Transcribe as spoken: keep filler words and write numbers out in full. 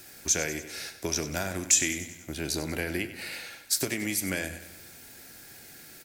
už aj v Božom náručí, že zomreli, s ktorými sme